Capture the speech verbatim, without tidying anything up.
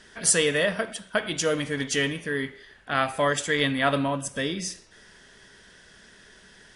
Good to see you there. Hope, hope you join me through the journey through uh, forestry and the other mods bees.